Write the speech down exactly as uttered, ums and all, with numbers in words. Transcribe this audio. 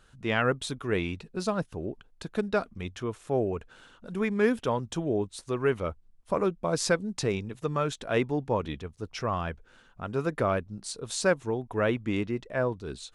The Arabs agreed, as I thought, to conduct me to a ford, and we moved on towards the river, followed by seventeen of the most able-bodied of the tribe, under the guidance of several grey-bearded elders,